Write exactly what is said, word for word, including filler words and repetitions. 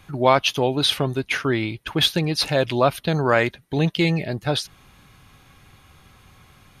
It watched all this from the tree, twisting its head left and right, blinking and testing.